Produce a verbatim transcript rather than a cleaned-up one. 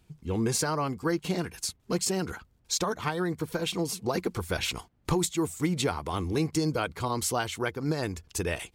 you'll miss out on great candidates like Sandra. Start hiring professionals like a professional. Post your free job on linkedin dot com slash recommend today.